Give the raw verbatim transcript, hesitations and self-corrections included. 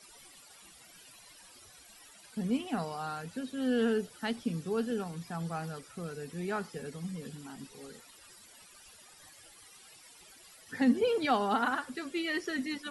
肯定有啊，就是还挺多这种相关的课的，就是要写的东西也是蛮多的。肯定有啊，就毕业设计师